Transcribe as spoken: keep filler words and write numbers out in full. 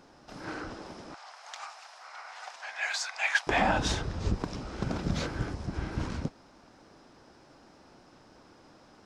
And there's the next pass.